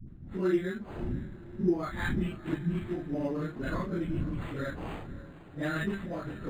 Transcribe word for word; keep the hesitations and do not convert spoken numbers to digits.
players who are happy with me footballers that are going to give me stress, and I just want to